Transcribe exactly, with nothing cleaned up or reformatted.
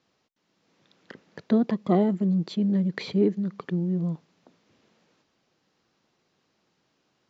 кто такая валентина алексеевна клюева